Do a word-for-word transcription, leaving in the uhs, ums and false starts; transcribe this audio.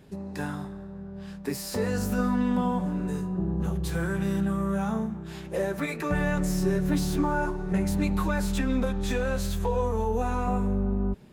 down. This is the moment, no turning around. Every glance, every smile makes me question, but just for a while.